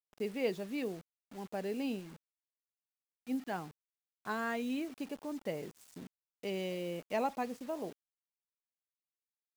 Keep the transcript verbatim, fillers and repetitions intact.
T V, já viu? Um aparelhinho? Então, aí o que que acontece? É, ela paga esse valor.